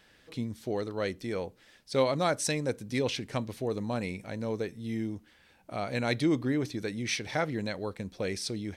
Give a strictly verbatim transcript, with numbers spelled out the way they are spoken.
looking for the right deal. So I'm not saying that the deal should come before the money. I know that you, uh, and I do agree with you that you should have your network in place so you